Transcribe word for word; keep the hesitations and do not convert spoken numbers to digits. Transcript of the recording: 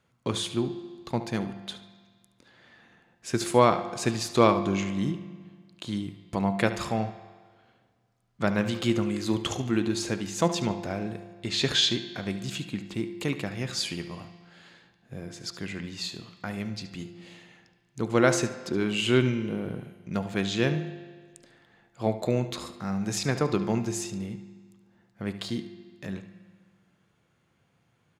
Oslo, trente et un août. Cette fois, c'est l'histoire de Julie, qui, pendant quatre ans, va naviguer dans les eaux troubles de sa vie sentimentale et chercher avec difficulté quelle carrière suivre. Euh, c'est ce que je lis sur I M D B. Donc voilà, cette jeune euh, Norvégienne rencontre un dessinateur de bande dessinée avec qui elle